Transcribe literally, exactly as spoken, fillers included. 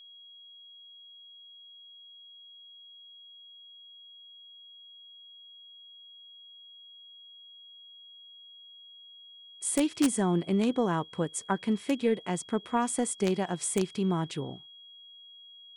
Safety Zone Enable outputs are configured as per process data of safety module.